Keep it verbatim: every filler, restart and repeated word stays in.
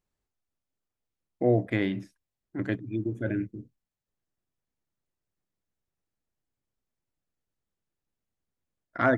Ok, ok, es diferente. Ah,